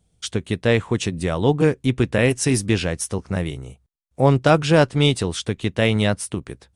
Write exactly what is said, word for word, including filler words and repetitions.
что Китай хочет диалога и пытается избежать столкновений. Он также отметил, что Китай не отступит.